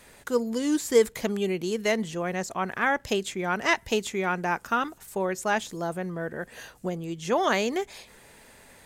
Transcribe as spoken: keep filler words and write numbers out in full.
exclusive community, then join us on our Patreon at patreon.com forward slash love and murder. When you join,